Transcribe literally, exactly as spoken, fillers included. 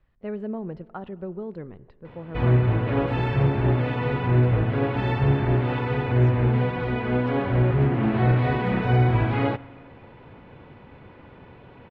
There was a moment of utter bewilderment before her mind.